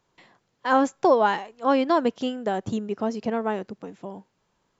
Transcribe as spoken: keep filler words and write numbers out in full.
I was told what oh you not making the team because you cannot run your two point four